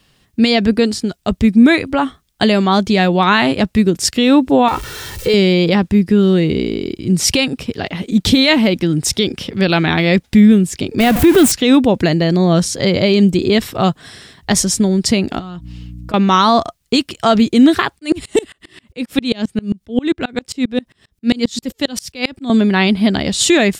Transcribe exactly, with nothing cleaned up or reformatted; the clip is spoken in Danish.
Men jeg begyndte sådan at bygge møbler og lave meget D I Y. Jeg har bygget et skrivebord. Øh, jeg har bygget øh, en skænk. Eller IKEA har ikke en skænk, vel at mærke. Jeg har ikke bygget en skænk. Men jeg har bygget et skrivebord blandt andet også af M D F og altså sådan nogle ting. Og går meget ikke op i indretning. Ikke fordi jeg er sådan en boligblogger-type. Men jeg synes, det er fedt at skabe noget med mine egne hænder. Jeg syr i